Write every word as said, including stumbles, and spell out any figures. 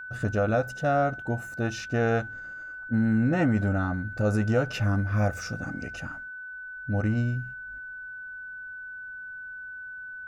خجالت کرد، گفتش که نمیدونم، تازگی ها کم حرف شدم یکم. موری